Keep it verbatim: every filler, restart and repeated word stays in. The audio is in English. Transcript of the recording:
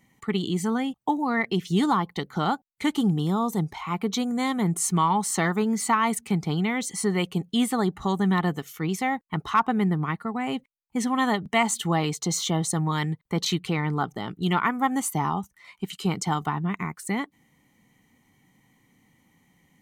pretty easily. Or if you like to cook, cooking meals and packaging them in small serving size containers so they can easily pull them out of the freezer and pop them in the microwave is one of the best ways to show someone that you care and love them. You know, I'm from the South, if you can't tell by my accent.